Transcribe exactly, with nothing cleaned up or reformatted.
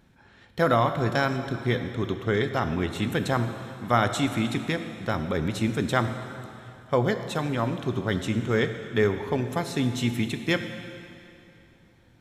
Theo đó, thời gian thực hiện thủ tục thuế giảm mười chín phần trăm và chi phí trực tiếp giảm bảy mươi chín phần trăm. Hầu hết trong nhóm thủ tục hành chính thuế đều không phát sinh chi phí trực tiếp.